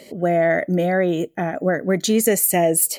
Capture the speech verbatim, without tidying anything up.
where Mary, uh, where, where Jesus says